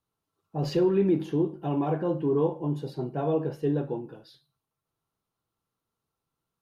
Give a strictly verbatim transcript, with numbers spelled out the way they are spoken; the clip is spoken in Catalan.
El seu límit sud el marca el turó on s'assentava el castell de Conques.